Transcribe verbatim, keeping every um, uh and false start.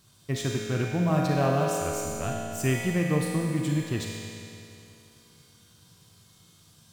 Yaşadıkları bu maceralar sırasında sevgi ve dostluğun gücünü keşfediyor.